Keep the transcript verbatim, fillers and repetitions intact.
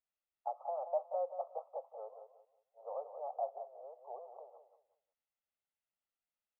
Après un passage par Carcassonne, il revient à Vesoul pour une saison.